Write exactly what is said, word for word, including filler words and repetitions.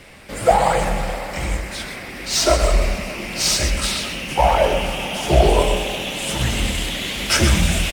seven, six, five, four,